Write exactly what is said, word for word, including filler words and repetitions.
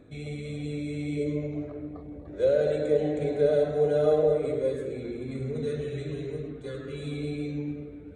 ذلك الكتاب لا ريب فيه هدى للمتقين